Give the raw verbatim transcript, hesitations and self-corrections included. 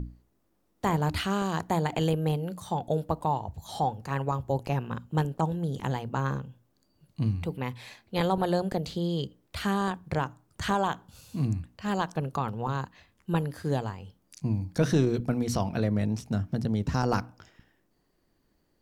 แต่ละท่าแต่ละ element ขององค์ประกอบของการวางโปรแกรมอ่ะมันต้องมีอะไรบ้างถูกไหมงั้นเรามาเริ่มกันที่ท่าหลักท่าหลักท่าหลักกันก่อนว่ามันคืออะไรก็คือมันมีสอง elements นะมันจะมีท่าหลัก